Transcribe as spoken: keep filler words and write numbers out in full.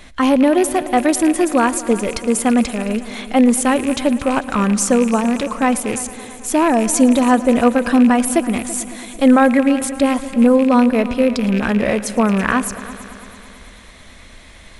I had noticed that ever since his last visit to the cemetery and the sight which had brought on so violent a crisis, Sarah seemed to have been overcome by sickness, and Marguerite's death no longer appeared to him under its former aspect.